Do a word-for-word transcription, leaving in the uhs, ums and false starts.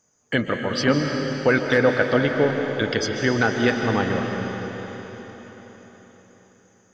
En proporción, fue el clero católico el que sufrió una diezma mayor.